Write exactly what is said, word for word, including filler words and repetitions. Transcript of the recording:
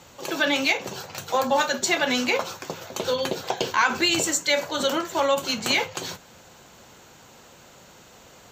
बनेंगे और बहुत अच्छे बनेंगे। तो आप भी इस स्टेप को ज़रूर फॉलो कीजिए।